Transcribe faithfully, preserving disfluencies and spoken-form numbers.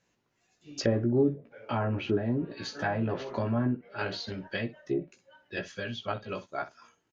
Chetwood's arm's-length style of command also impacted the First Battle of Gotha.